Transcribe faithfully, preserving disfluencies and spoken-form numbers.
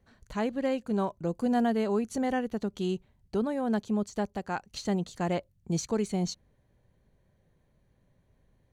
タイブレイクのろくたいななで追い詰められたとき、どのような気持ちだったか記者に聞かれ、錦織選手